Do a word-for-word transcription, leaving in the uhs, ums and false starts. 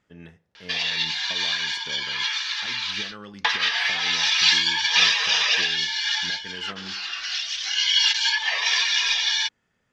and alliance building. I generally don't find that to be an attractive mechanism.